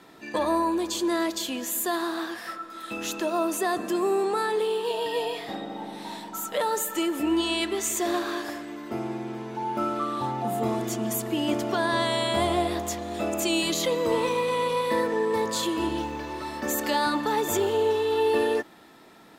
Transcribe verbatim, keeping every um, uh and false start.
Полночь на часах, что задумали звезды в небесах. Вот не спит поэт в тишине ночи с композицией.